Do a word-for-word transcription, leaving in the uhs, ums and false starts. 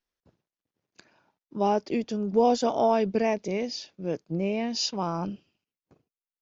Wat út in guoze ái bret is, wurdt nea swaen.